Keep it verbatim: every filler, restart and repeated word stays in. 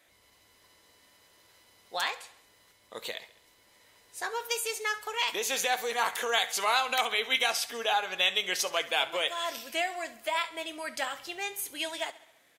What? Okay. Some of this is not correct. This is definitely not correct, so I don't know. Maybe we got screwed out of an ending or something like that. Oh my but God, there were that many more documents? We only got